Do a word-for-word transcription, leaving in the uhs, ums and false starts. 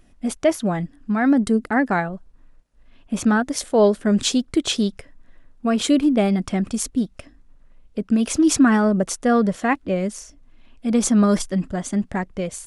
is this one, Marmaduke Argyle. His mouth is full from cheek to cheek. Why should he then attempt to speak? It makes me smile, but still the fact is, it is a most unpleasant practice.